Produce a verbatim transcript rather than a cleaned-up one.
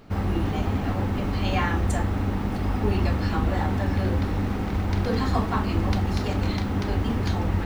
คุยแล้วเอ็มพยายามจะคุยกับเขาแล้วแต่คือคือถ้าเขาฟังเอ็มก็คงไม่เครียดไงคือนี่คือเขา